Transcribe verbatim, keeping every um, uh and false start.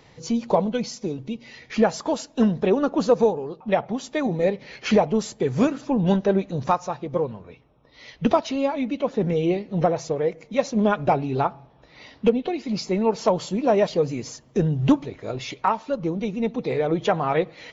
cu amândoi stâlpii și le-a scos împreună cu zăvorul, le-a pus pe umeri și le-a dus pe vârful muntelui în fața Hebronului. După aceea a iubit o femeie în Valea Sorec, ea se numea Dalila. Domnitorii filistenilor s-au suit la ea și au zis: înduplică-l și află de unde vine puterea lui cea mare